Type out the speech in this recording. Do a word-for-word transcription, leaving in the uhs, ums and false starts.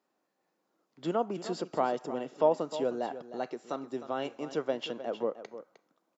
Do not be too surprised when it falls onto your lap like it's some divine intervention at work.